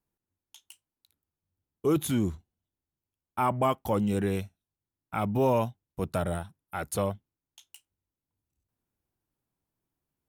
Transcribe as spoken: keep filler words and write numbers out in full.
Otu agbakọnyere abụọ pụtara atọ.